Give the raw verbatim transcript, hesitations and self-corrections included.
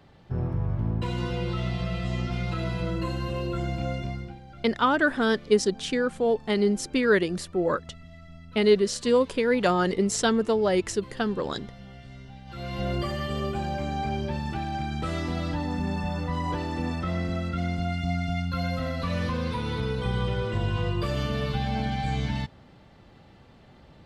An otter hunt is a cheerful and inspiriting sport, and it is still carried on in some of the lakes of Cumberland.